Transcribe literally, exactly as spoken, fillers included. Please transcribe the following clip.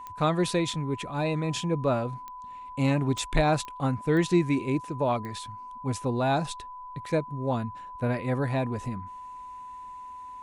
conversation which I mentioned above and which passed on Thursday the eighth of August was the last, except one, that I ever had with him.